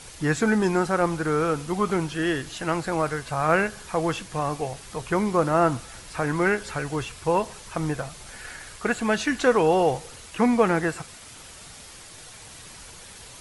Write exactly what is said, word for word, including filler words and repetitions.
예수를 믿는 사람들은 누구든지 신앙생활을 잘 하고 싶어하고 또 경건한 삶을 살고 싶어 합니다. 그렇지만 실제로 경건하게 사